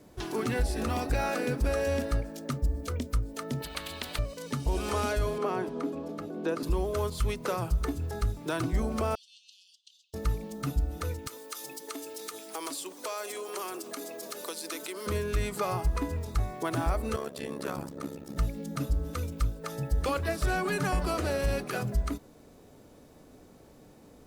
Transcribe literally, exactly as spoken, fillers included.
Onye si no ga ebe. Oh my, oh my, there's no one sweeter than you, my. I'm a superhuman, cause they give me liver when I have no ginger. But they say we don't go make up.